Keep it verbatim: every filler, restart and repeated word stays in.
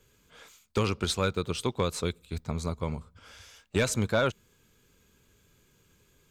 тоже присылают эту штуку от своих каких-то там знакомых. Я смекаю,